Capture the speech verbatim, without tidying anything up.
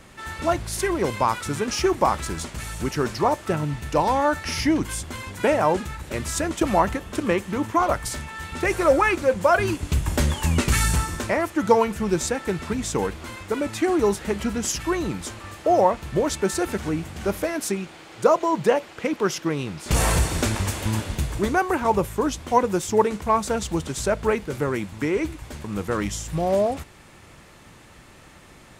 like cereal boxes and shoe boxes, which are dropped down dark chutes, baled, and sent to market to make new products. Take it away, good buddy! After going through the second pre-sort, the materials head to the screens, or more specifically, the fancy double-deck paper screens. Remember how the first part of the sorting process was to separate the very big from the very small?